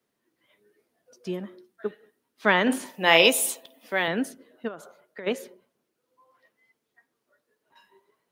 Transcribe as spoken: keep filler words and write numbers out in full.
Deanna. Oop. Friends. Nice. Friends. Who else? Grace.